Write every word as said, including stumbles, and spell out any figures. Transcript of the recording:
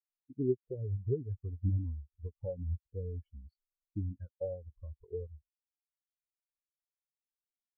It will require a great effort of memory to recall my explorations, being at all the proper order.